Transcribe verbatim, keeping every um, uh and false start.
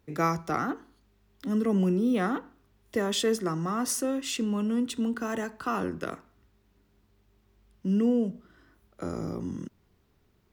Gata, în România te așezi la masă și mănânci mâncarea caldă. Nu um,